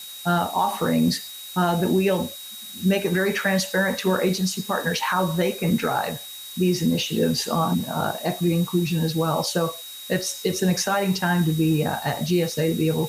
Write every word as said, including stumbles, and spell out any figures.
uh, offerings uh, that we'll make it very transparent to our agency partners how they can drive these initiatives on uh, equity inclusion as well. So it's it's an exciting time to be uh, at G S A to be able